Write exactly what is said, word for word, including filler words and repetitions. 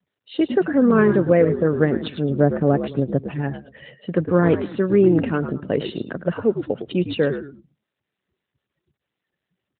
She took her mind away with a wrench from the recollection of the past to the bright, serene contemplation of the hopeful future.